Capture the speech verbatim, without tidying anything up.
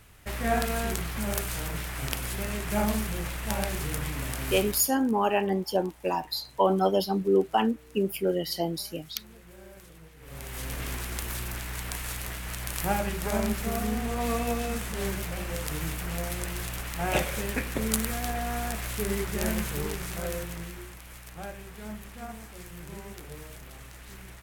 Densa mor en exemplars o no desenvolupen inflorescències.